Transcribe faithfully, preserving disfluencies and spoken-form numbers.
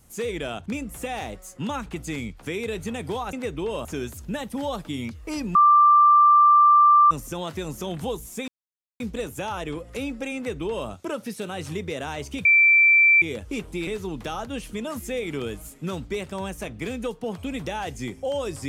Feira, mindset, marketing, feira de negócios, vendedores, networking e atenção, atenção, você empresário, empreendedor, profissionais liberais que e ter resultados financeiros. Não percam essa grande oportunidade. Hoje